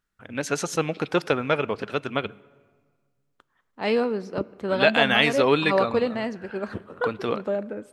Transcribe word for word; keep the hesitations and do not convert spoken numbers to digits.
الناس اساسا ممكن تفطر المغرب او تتغدى المغرب. ايوه بالظبط، تتغدى لا انا عايز المغرب، اقول لك هو كل أنا الناس بتتغدى كنت بتتغدى.